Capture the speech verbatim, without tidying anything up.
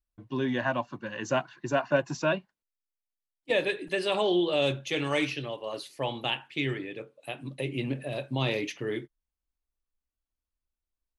blew your head off a bit. Is that is that fair to say? Yeah, there's a whole uh, generation of us from that period at, in uh, my age group